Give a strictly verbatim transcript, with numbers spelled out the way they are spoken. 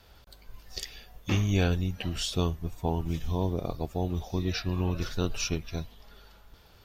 این یعنی دوستان به فامیلها و اقوام خودشون ریختن تو شرکت.